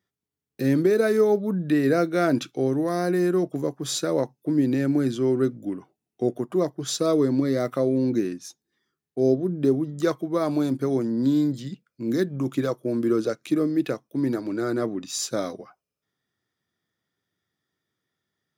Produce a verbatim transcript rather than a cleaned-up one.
Embeera y'obudde eraga nti olwaleero okuva ku ssaawa kkumi n'emu ez'olweggulo okutuuka ku ssaawa emu ey'akawungeezi, obudde bujja kubaamu empewo nnyingi ng'eddukira ku mbiro za kilomita kkumi na munaana buli ssaawa.